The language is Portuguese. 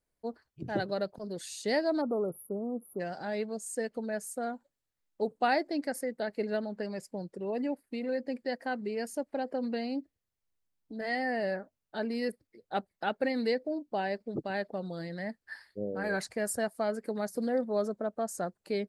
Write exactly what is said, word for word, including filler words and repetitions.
Cara, agora quando chega na adolescência, aí você começa. O pai tem que aceitar que ele já não tem mais controle, e o filho ele tem que ter a cabeça para também, né, ali a- aprender com o pai, com o pai, com a mãe, né? Ah, eu É, acho que essa é a fase que eu mais tô nervosa para passar, porque